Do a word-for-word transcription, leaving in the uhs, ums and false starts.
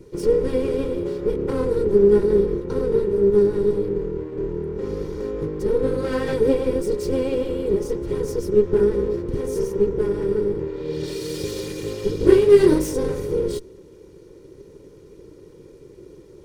Too late, we're all on the line, all on the line. I don't know why I hesitate as it passes me by, passes me by. The way that I'm selfish.